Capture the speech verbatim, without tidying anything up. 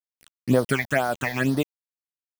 Le autorità thailandesi